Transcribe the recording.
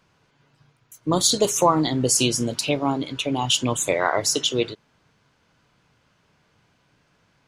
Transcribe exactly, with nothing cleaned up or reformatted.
Most of the foreign embassies in the Tehran International Fair are situated